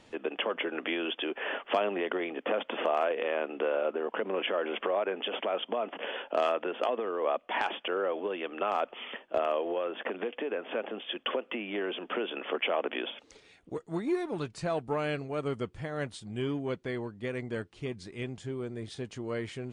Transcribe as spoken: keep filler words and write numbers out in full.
had been tortured and abused to finally agreeing to testify, and uh, there were criminal charges brought. And just last month, uh, this other uh, pastor, uh, William Knott, uh, was convicted and sentenced to twenty years in prison for child abuse. Were you able to tell, Brian, whether the parents knew what they were getting their kids into in these situations?